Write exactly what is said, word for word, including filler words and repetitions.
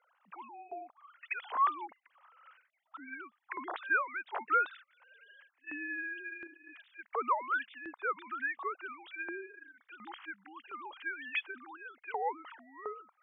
commence à mettre en place. Et c'est pas normal qu'il ait été abandonné, quoi, tellement c'est, tellement c'est beau, tellement c'est riche, tellement il y a un terroir de fou.